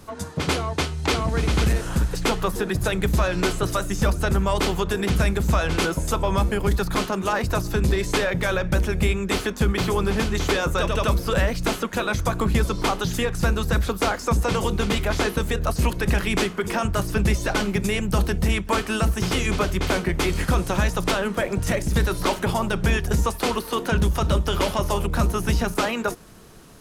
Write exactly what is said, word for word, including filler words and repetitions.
Ich glaub, dass dir nichts eingefallen ist. Das weiß ich aus deinem Auto, wo dir nichts eingefallen ist. Aber mach mir ruhig das Kontern leicht, das finde ich sehr geil. Ein Battle gegen dich wird für mich ohnehin nicht schwer sein. Glaub, glaubst du echt, dass du kleiner Spacko hier sympathisch wirkst, wenn du selbst schon sagst, dass deine Runde mega scheiße wird? Das Fluch der Karibik bekannt, das finde ich sehr angenehm. Doch den Teebeutel lass ich hier über die Planke gehen. Konter heißt auf deinem wacken Text, wird jetzt draufgehauen. Der Bild ist das Todesurteil, du verdammte Rauchersau. Du kannst dir sicher sein, dass